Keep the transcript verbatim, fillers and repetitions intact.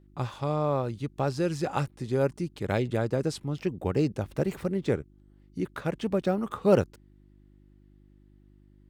آہا! یہ پزر ز اتھ تجٲرتی کرایہ جایدادس منٛز چھ گۄڈے دفترٕکۍ فرنیچر۔ یہ خرچہٕ بچاونک حٲرتھ۔